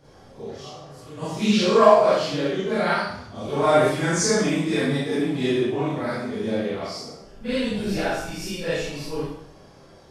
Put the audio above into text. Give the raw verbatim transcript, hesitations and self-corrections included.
L'ufficio Europa ci aiuterà a trovare finanziamenti e a mettere in piedi buone pratiche di aria e acqua. Meno entusiasti i sindaci di